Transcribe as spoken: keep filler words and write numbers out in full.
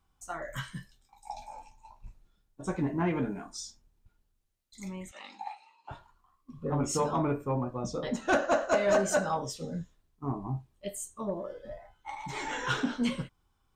Sorry. It's like an, not even an ounce. Amazing. I'm gonna fill. I'm gonna fill my glass up. I barely smell the store. Oh. It's oh.